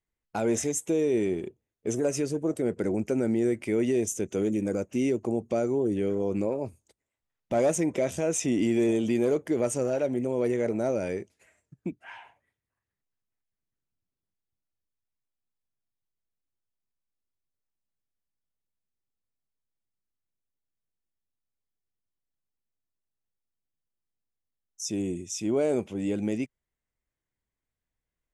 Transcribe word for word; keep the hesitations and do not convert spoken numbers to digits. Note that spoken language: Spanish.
A veces este es gracioso porque me preguntan a mí de que, oye, este, ¿te doy el dinero a ti o cómo pago? Y yo, no, pagas en cajas y, y del dinero que vas a dar a mí no me va a llegar nada, ¿eh? Sí, sí, bueno, pues y el médico,